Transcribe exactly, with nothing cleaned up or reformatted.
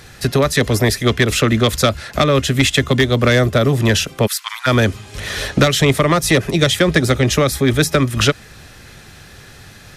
Sytuacja poznańskiego pierwszoligowca, ale oczywiście Kobiego Bryanta również powspominamy. Dalsze informacje. Iga Świątek zakończyła swój występ w grze